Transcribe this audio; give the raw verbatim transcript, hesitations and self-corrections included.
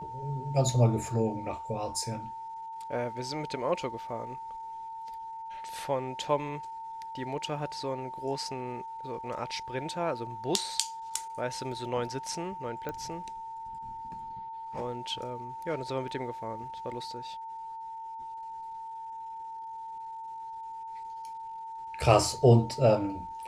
ganz normal geflogen nach Kroatien. Äh, wir sind mit dem Auto gefahren. Von Tom, die Mutter hat so einen großen, so eine Art Sprinter, also einen Bus, weißt du, mit so neun Sitzen, neun Plätzen. Und ähm, ja, dann sind wir mit dem gefahren. Das war lustig. Krass. Und ähm,